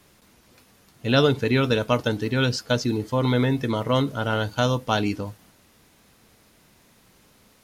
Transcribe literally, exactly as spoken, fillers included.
El lado inferior de la parte anterior es casi uniformemente marrón anaranjado pálido.